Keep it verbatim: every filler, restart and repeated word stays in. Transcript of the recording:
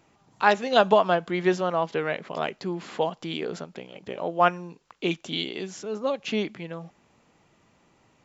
I think I bought my previous one off the rack for like two forty or something like that, or one eighty. It's, it's not cheap, you know.